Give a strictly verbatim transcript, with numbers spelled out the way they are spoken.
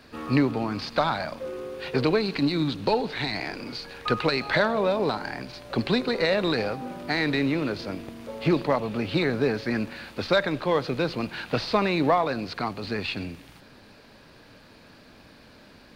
newborn style is the way he can use both hands to play parallel lines, completely ad-lib and in unison. You'll probably hear this in the second chorus of this one, the Sonny Rollins composition.